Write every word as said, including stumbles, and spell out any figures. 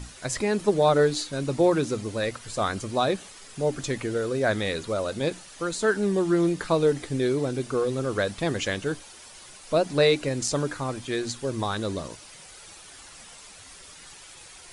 I scanned the waters and the borders of the lake for signs of life, more particularly, I may as well admit, for a certain maroon-colored canoe and a girl in a red tam-o'-shanter, but lake and summer cottages were mine alone.